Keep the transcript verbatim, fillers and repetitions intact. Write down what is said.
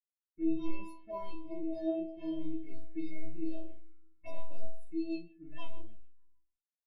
The lowest point in Warrentown is Bear Hill at above sea level.